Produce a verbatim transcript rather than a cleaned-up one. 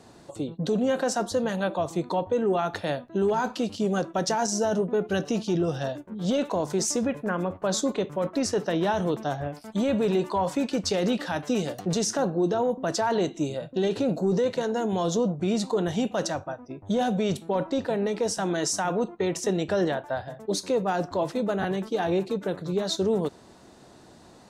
दुनिया का सबसे महंगा कॉफी कॉपे लुवाक है। लुवाक की कीमत पचास हजार रूपए प्रति किलो है। ये कॉफी सिविट नामक पशु के पोटी से तैयार होता है। ये बिल्ली कॉफी की चेरी खाती है, जिसका गूदा वो पचा लेती है, लेकिन गूदे के अंदर मौजूद बीज को नहीं पचा पाती। यह बीज पोटी करने के समय साबुत पेट से निकल जाता है। उसके बाद कॉफी बनाने की आगे की प्रक्रिया शुरू होती है।